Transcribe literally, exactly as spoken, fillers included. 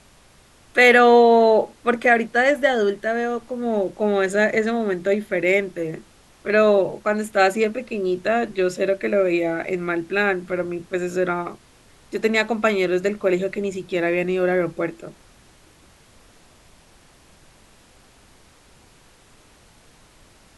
Pero, porque ahorita desde adulta veo como, como esa, ese momento diferente. Pero cuando estaba así de pequeñita, yo cero que lo veía en mal plan. Pero a mí, pues eso era. Yo tenía compañeros del colegio que ni siquiera habían ido al aeropuerto.